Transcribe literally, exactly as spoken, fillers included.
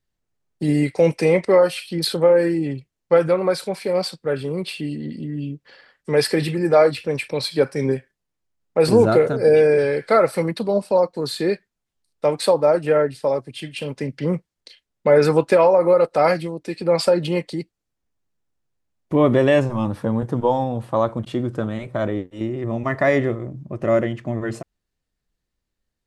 E com o tempo eu acho que isso vai vai dando mais confiança pra gente e e mais credibilidade pra gente conseguir atender. Mas Luca, Exatamente. eh, cara, foi muito bom falar com você. Estava com saudade já de falar contigo, tinha um tempinho, mas eu vou ter aula agora à tarde, eu vou ter que dar uma saidinha aqui. Pô, beleza, mano. Foi muito bom falar contigo também, cara. E, e vamos marcar aí de outra hora a gente conversar.